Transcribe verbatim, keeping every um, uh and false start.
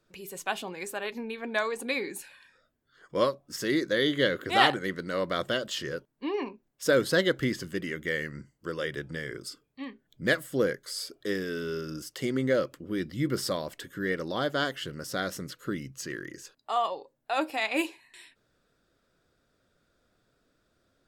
piece of special news that I didn't even know was news. Well, see, there you go, because yeah. I didn't even know about that shit. Mm. So, second piece of video game-related news. Mm. Netflix is teaming up with Ubisoft to create a live-action Assassin's Creed series. Oh, okay.